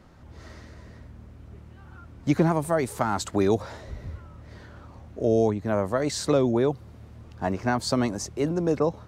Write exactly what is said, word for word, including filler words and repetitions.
You can have a very fast wheel, or you can have a very slow wheel, and you can have something that's in the middle